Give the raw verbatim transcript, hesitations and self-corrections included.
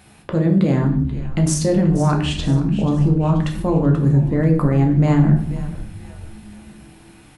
put him down, and stood and watched him while he walked forward with a very grand manner.